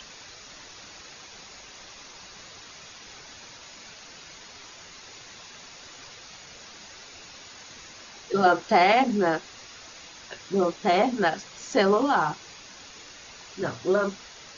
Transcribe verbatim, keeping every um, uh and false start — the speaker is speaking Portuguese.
Lanterna, lanterna, celular. Não, lan-